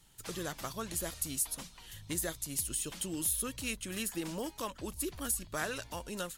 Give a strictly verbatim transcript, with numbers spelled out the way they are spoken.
de la parole des artistes. Les artistes, surtout ceux qui utilisent les mots comme outil principal, ont une